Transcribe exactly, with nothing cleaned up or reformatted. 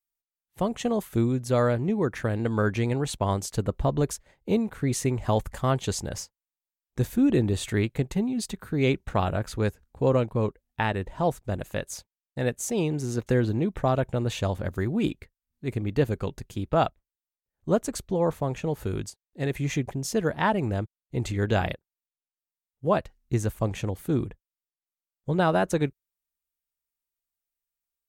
Functional foods are a newer trend emerging in response to the public's increasing health consciousness. The food industry continues to create products with quote-unquote added health benefits, and it seems as if there's a new product on the shelf every week. It can be difficult to keep up. Let's explore functional foods and if you should consider adding them into your diet. What is a functional food? Well, now that's a good